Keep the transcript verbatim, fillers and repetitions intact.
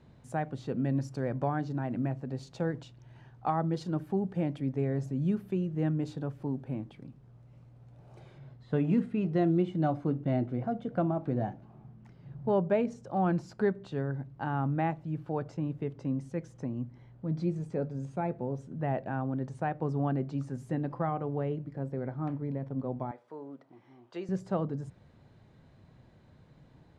discipleship minister at Barnes United Methodist Church. Our missional food pantry there is the You Feed Them Missional Food Pantry. So You Feed Them Missional Food Pantry, how'd you come up with that? Well, based on scripture, um, Matthew fourteen, fifteen, sixteen, when Jesus told the disciples that uh, when the disciples wanted Jesus to send the crowd away because they were hungry, let them go buy food. Mm-hmm. Jesus told the disciples,